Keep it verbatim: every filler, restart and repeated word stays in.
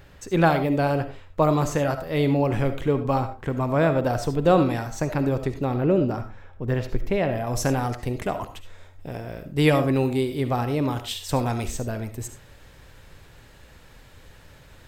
i lägen där bara man ser att ej mål, hög klubba, klubban var över där, så bedömer jag. Sen kan du ha tyckt något annorlunda och det respekterar jag och sen är allting klart. Det gör vi nog i, i varje match, sådana missar där vi inte